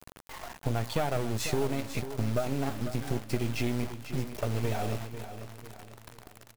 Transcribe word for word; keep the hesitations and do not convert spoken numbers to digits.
una chiara allusione e condanna di tutti i regimi dittatoriali.